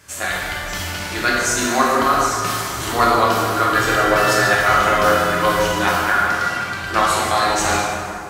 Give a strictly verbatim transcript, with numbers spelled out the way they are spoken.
Okay. If you'd like to see more from us, you're more than welcome to come visit our website at outdoor devotion dot com. You can also find us at